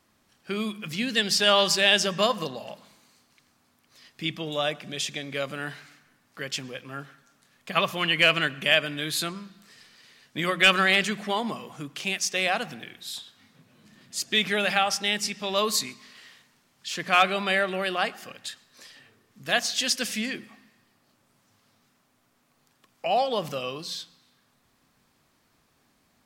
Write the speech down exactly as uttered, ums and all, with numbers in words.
who view themselves as above the law. People like Michigan Governor Gretchen Whitmer, California Governor Gavin Newsom, New York Governor Andrew Cuomo, who can't stay out of the news, Speaker of the House Nancy Pelosi, Chicago Mayor Lori Lightfoot. That's just a few. All of those